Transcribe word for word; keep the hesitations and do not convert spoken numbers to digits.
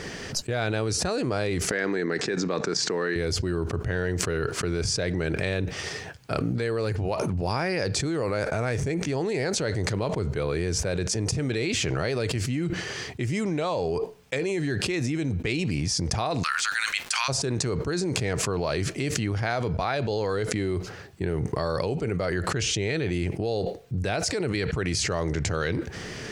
Yeah, and I was telling my family and my kids about this story as we were preparing for, for this segment, and um, they were like, why a two-year-old? And I think the only answer I can come up with, Billy, is that it's intimidation, right? Like if you if you know any of your kids, even babies and toddlers, are going to be tossed into a prison camp for life if you have a Bible or if you, you know, are open about your Christianity, well, that's going to be a pretty strong deterrent.